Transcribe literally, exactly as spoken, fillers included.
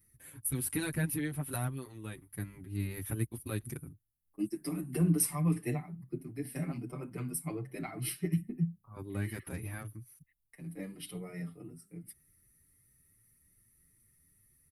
بس المشكله ما كانش بينفع في الالعاب الاونلاين، كان بيخليك اوف لاين كده. كنت بتقعد جنب اصحابك تلعب، كنت بجد فعلا بتقعد جنب اصحابك تلعب. والله كانت ايام. كانت ايام مش طبيعيه خالص.